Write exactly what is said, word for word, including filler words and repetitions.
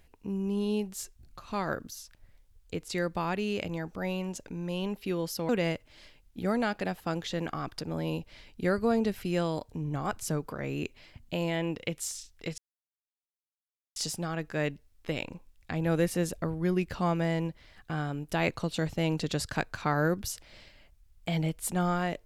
needs carbs. It's your body and your brain's main fuel source. It, you're not going to function optimally. You're going to feel not so great, and it's it's just not a good thing. I know this is a really common um, diet culture thing to just cut carbs, and it's not